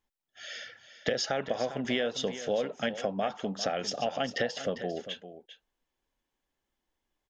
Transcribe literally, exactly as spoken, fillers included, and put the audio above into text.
Deshalb brauchen wir sowohl ein Vermarktungs- als auch ein Testverbot.